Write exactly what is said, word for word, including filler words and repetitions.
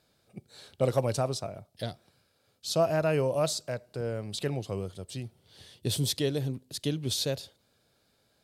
når der kommer etapesejre. Ja. Så er der jo også, at øh, Skjelmose har ude af top ti. Jeg synes, Skelle, han, Skelle blev sat